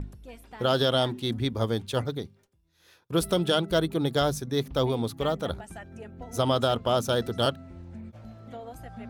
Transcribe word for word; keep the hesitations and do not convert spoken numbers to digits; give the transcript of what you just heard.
राजा राम की भी भवें चढ़ गई। रुस्तम जानकारी को निगाह से देखता हुआ मुस्कुराता रहा। जमादार पास आए तो डांट,